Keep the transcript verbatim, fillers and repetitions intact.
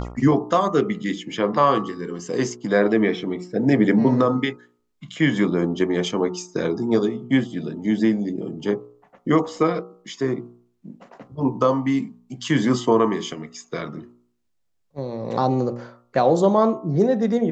Yok, daha da bir geçmiş abi. Daha önceleri mesela eskilerde mi yaşamak isterdin? Ne bileyim, Hmm. bundan bir iki yüz yıl önce mi yaşamak isterdin ya da yüz yıl önce, yüz elli yıl önce. Yoksa işte bundan bir iki yüz yıl sonra mı yaşamak isterdin? Hmm, anladım. Ya o zaman yine dediğim